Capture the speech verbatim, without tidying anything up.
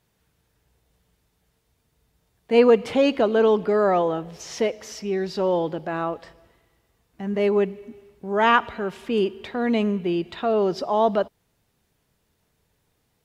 They would take a little girl of six years old about, and they would wrap her feet, turning the toes all but